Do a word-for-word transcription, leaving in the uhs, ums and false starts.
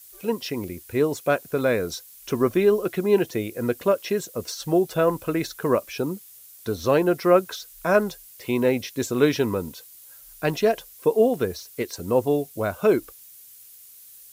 flinchingly peels back the layers to reveal a community in the clutches of small-town police corruption, designer drugs, and teenage disillusionment. And yet, for all this, it's a novel where hope